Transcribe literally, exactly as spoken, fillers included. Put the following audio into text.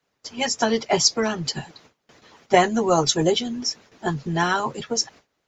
He had studied Esperanto, then the world's religions, and now it was